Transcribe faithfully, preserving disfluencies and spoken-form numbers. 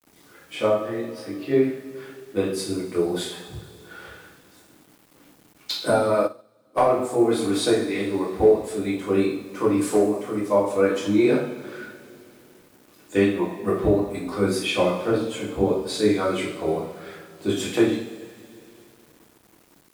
Sharp pain, thank you. Medicine endorsed. Uh, Item four is to receive the annual report for the twenty twenty-four twenty-five financial year. The annual report includes the Shire President's report, the C E O's report, the strategic